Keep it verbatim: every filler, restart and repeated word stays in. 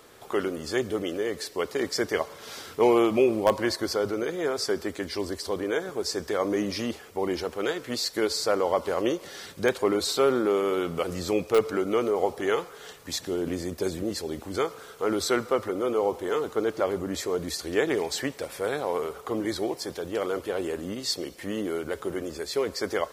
coloniser, dominer, exploiter, et cetera. Donc, bon, vous vous rappelez ce que ça a donné, hein, ça a été quelque chose d'extraordinaire. C'était un Meiji pour les Japonais, puisque ça leur a permis d'être le seul, euh, ben, disons, peuple non européen, puisque les États-Unis sont des cousins, hein, le seul peuple non européen à connaître la révolution industrielle et ensuite à faire euh, comme les autres, c'est-à-dire l'impérialisme et puis euh, la colonisation, et cetera.